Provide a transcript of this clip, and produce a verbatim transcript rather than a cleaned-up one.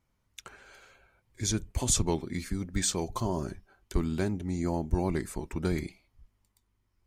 Is it possible, if you'd be so kind, to lend me your brolly for today?